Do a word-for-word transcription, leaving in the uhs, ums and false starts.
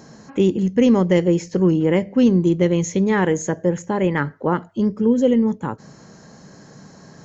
Il primo deve istruire, quindi deve insegnare il saper stare in acqua, incluse le nuotate.